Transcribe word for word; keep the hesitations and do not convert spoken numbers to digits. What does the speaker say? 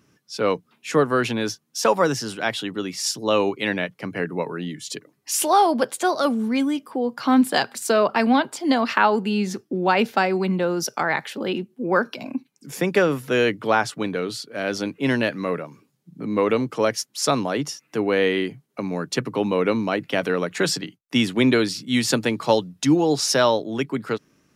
So short version is, so far this is actually really slow internet compared to what we're used to. Slow, but still a really cool concept. So I want to know how these Wi-Fi windows are actually working. Think of the glass windows as an internet modem. The modem collects sunlight the way a more typical modem might gather electricity. These windows use something called dual cell liquid crystal.